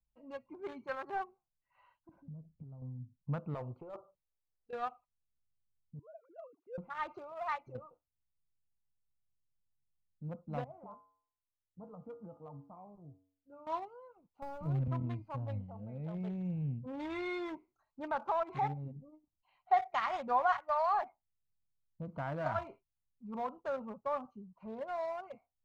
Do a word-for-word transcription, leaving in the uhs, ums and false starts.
Liệt cái gì cho nó xem. Mất lòng, mất lòng trước. Được. Hai chữ, hai chữ. Mất lòng. Mất lòng trước được lòng sau. Đúng. Trời ơi, thông minh, thông minh, thông minh, thông minh. Ừ. Nhưng mà thôi, hết ừ. hết cái để đố bạn rồi. Hết cái rồi à? Thôi, vốn từ của tôi chỉ thế thôi.